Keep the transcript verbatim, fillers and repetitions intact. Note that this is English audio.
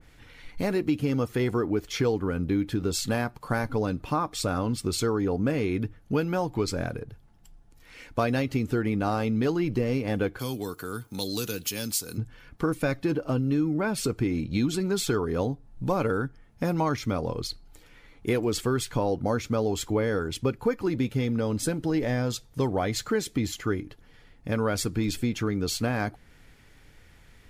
And it became a favorite with children due to the snap, crackle, and pop sounds the cereal made when milk was added. By nineteen thirty-nine, Millie Day and a co-worker, Melita Jensen, perfected a new recipe using the cereal, butter, and marshmallows. It was first called Marshmallow Squares, but quickly became known simply as the Rice Krispies treat, and recipes featuring the snack